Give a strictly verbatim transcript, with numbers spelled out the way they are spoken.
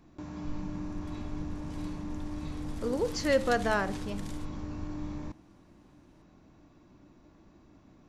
Лучшие подарки.